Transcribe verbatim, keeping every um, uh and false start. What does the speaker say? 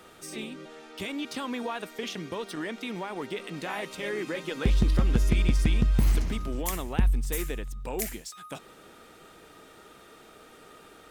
See? Can you tell me why the fishing boats are empty and why we're getting dietary regulations from the C D C? Some people want to laugh and say that it's bogus. The